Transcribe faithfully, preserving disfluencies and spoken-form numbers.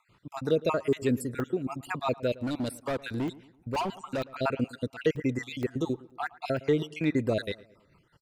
ಭದ್ರತಾ ಏಜೆನ್ಸಿಗಳು ಮಧ್ಯಭಾಗದ ಮಸ್ಕಾದಲ್ಲಿ ಬಾಂಬ್ ಉಳ್ಳ ಕಾರೊಂದನ್ನು ತಡೆ ಹಿಡಿದಿವೆ ಎಂದು ಅಟ್ಟಾ ಹೇಳಿಕೆ ನೀಡಿದ್ದಾರೆ.